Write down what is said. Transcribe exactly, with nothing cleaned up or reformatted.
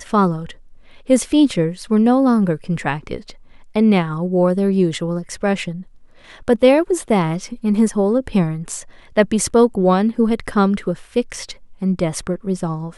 followed. His features were no longer contracted, and now wore their usual expression. But there was that in his whole appearance that bespoke one who had come to a fixed and desperate resolve.